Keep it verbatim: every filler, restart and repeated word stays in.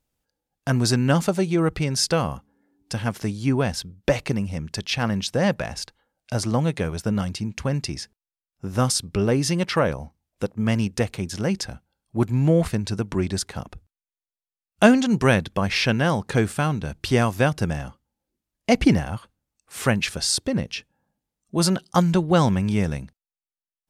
and was enough of a European star to have the U S beckoning him to challenge their best as long ago as the nineteen twenties, thus blazing a trail that many decades later would morph into the Breeders' Cup. Owned and bred by Chanel co-founder Pierre Vertemer, Épinard, French for spinach, was an underwhelming yearling.